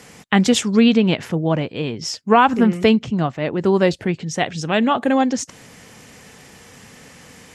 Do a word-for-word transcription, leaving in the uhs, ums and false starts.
and just reading it for what it is, rather than mm. thinking of it with all those preconceptions of, I'm not going to understand